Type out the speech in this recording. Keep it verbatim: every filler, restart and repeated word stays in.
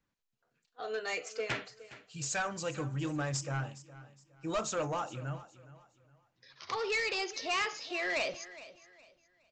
On the nightstand. He sounds like a real nice guy. He loves her a lot, you know? Oh, here it is, Cass Harris.